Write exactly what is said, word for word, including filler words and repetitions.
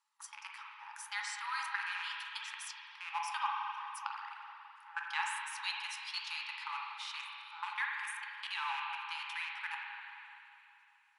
Their stories are unique, interesting, and most of all, inspiring. Our guest this week is P J Ducote. She's the founder and C E O of Daydream Productions.